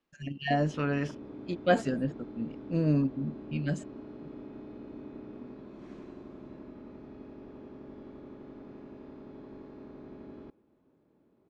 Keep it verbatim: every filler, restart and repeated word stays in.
ね、それです。言いますよね、特に。うん、言います。